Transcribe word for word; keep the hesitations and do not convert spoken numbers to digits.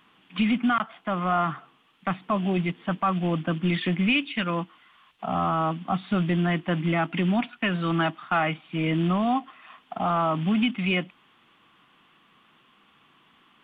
девятнадцатого распогодится погода ближе к вечеру, особенно это для приморской зоны Абхазии, но будет ветер.